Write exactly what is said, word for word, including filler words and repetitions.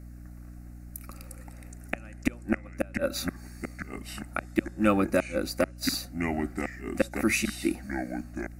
And I don't know what that is. I don't know what that is. That's, know what that is. That's for sheepy.